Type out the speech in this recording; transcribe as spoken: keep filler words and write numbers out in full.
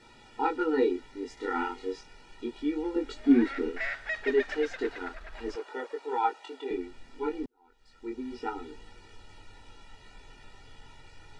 I believe, Mister Artist, if you will excuse me, that a testator has a perfect right to do what he likes with his own.